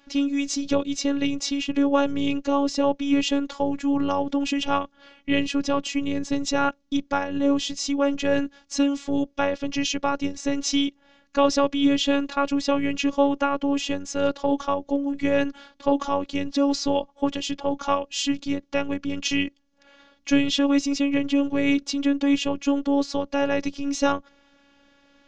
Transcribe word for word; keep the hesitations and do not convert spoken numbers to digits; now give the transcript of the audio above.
仅预计有一千零七十六万名高校毕业生投入劳动市场，人数较去年增加一百六十七万人，增幅 百分之十八点三七。高校毕业生踏出校园之后，大多选择投考公务员、投考研究所，或者是投考事业单位编制。准社会新鲜人认为，竞争对手众多所带来的影响